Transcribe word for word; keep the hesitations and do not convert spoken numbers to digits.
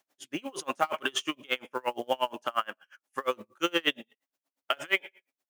he was on top of this shoe game for a long time. For a good, I think